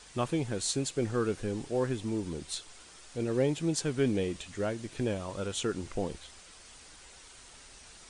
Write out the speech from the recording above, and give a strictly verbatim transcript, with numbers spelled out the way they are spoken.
Nothing has since been heard of him or his movements, and arrangements have been made to drag the canal at a certain point.